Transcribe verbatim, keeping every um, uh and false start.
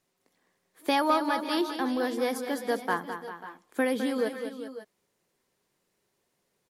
Feu el mateix amb les llesques de pa. Fregiu-les.